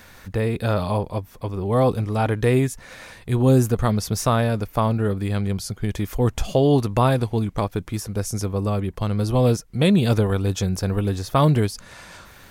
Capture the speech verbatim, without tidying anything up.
day uh, of, of the world in the latter days. It was the promised Messiah, the founder of the Ahmadiyya Muslim community, foretold by the Holy Prophet, peace and blessings of Allah be upon him, as well as many other religions and religious founders.